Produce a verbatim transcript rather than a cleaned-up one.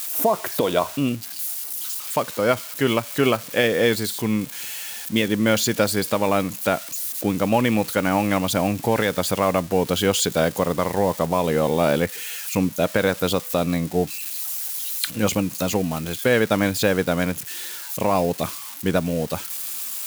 faktoja. Mm. Faktoja, kyllä, kyllä. Ei, ei siis kun mietin myös sitä siis tavallaan, että kuinka monimutkainen ongelma se on korjata se raudanpuutos, jos sitä ei korjata ruokavaliolla. Eli sun pitää periaatteessa ottaa, niin kuin, jos mä nyt tämän summaan, niin siis B-vitamiinit, C-vitamiinit, rauta, mitä muuta.